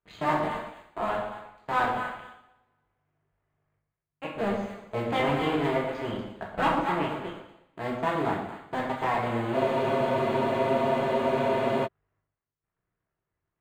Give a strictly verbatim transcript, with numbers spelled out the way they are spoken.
seven or start. It was in seventeen oh three, approximately, when someone was carrying